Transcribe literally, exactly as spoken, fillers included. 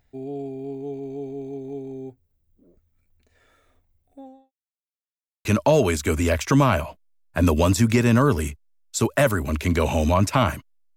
Can always go the extra mile, and the ones who get in early so everyone can go home on time.